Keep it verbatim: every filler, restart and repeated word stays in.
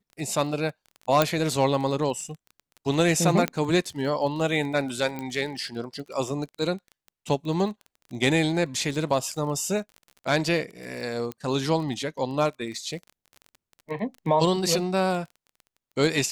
insanları bazı şeyleri zorlamaları olsun. Bunları Hı hı. insanlar kabul etmiyor. Onlara yeniden düzenleneceğini düşünüyorum. Çünkü azınlıkların toplumun geneline bir şeyleri baskılaması bence eee, kalıcı olmayacak. Onlar değişecek. Hı hı. Onun Mantıklı. dışında böyle